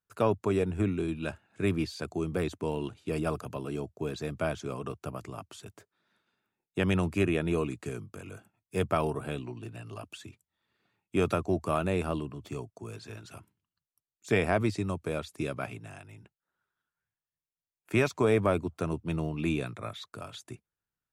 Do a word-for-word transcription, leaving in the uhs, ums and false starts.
kauppojen hyllyillä rivissä kuin baseball- ja jalkapallojoukkueeseen pääsyä odottavat lapset. Ja minun kirjani oli kömpelö, epäurheilullinen lapsi, jota kukaan ei halunnut joukkueeseensa. Se hävisi nopeasti ja vähin äänin. Fiasko ei vaikuttanut minuun liian raskaasti.